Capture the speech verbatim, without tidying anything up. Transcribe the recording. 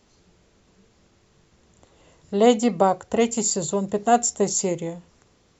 леди баг третий сезон пятнадцатая серия